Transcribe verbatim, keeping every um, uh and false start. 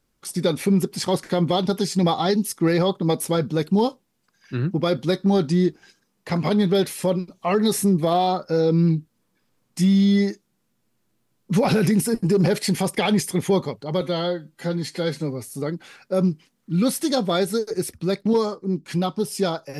die dann fünfundsiebzig rauskamen, waren tatsächlich Nummer eins Greyhawk, Nummer zwei Blackmore. Mhm. Wobei Blackmore die Kampagnenwelt von Arneson war, ähm, die, wo allerdings in dem Heftchen fast gar nichts drin vorkommt. Aber da kann ich gleich noch was zu sagen. Ähm, lustigerweise ist Blackmore ein knappes Jahr älter